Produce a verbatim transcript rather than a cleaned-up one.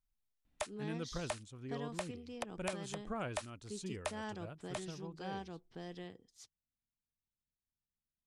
and in the presence of the old lady. But I was surprised not to see her after that for several days.